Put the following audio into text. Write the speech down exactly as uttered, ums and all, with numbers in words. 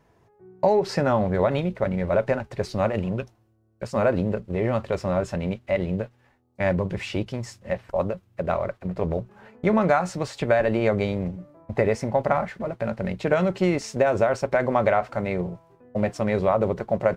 Ou se não, ver o anime, que o anime vale a pena. A trilha sonora é linda. A trilha sonora é linda. Vejam a trilha sonora desse anime, é linda. É Bump of Chickens, é foda, é da hora, é muito bom. E o mangá, se você tiver ali alguém interesse em comprar, acho que vale a pena também. Tirando que, se der azar, você pega uma gráfica meio... uma edição meio zoada, eu vou ter que comprar